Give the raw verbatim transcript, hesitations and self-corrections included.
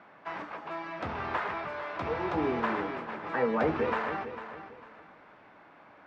Ooh, I like it.